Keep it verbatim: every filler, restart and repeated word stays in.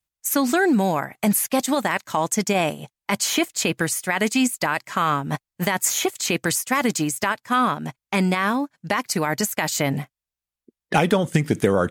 So learn more and schedule that call today at shift shapers strategies dot com. That's shift shapers strategies dot com. And now, back to our discussion. I don't think that there are